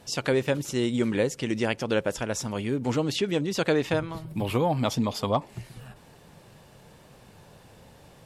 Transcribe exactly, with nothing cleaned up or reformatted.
Sur K B F M, c'est Guillaume Blaise, qui est le directeur de la passerelle à Saint-Brieuc. Bonjour monsieur, bienvenue sur K B F M. Bonjour, merci de me recevoir.